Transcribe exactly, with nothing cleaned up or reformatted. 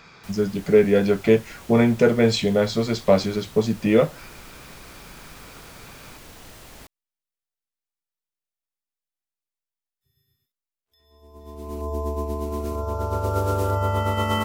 Entonces yo creería yo que una intervención a esos espacios es positiva.